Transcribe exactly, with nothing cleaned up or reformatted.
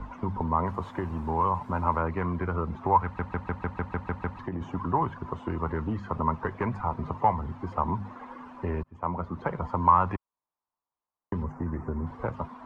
nu på mange forskellige måder. Man har været igennem det, der hedder den store forskellige psykologiske forsøg, hvor det viser, at når man gentager den, så får man ikke det samme, de samme resultater, så meget det måske i virkeligheden ikke passer.